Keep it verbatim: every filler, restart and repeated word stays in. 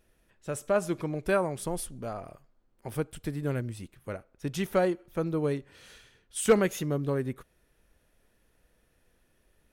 Ça se passe de commentaires dans le sens où, bah, en fait, tout est dit dans la musique. Voilà. C'est G five, Found a Way, sur Maximum dans les découvertes.